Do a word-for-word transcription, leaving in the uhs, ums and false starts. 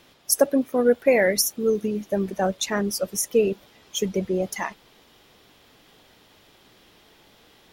Stopping for repairs will leave them without chance of escape should they be attacked.